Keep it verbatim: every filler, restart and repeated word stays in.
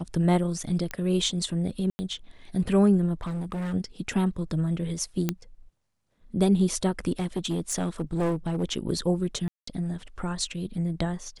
off the medals and decorations from the image, and throwing them upon the ground, he trampled them under his feet. Then he struck the effigy itself a blow by which it was overturned and left prostrate in the dust.